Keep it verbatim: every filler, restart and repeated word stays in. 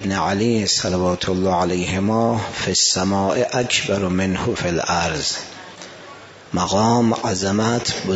ابن علی صلوات الله علیهما فی السماء اکبر منه فی الارض. مقام، عظمت،